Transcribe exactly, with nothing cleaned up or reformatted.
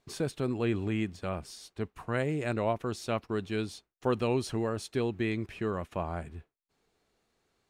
consistently leads us to pray and offer suffrages for those who are still being purified.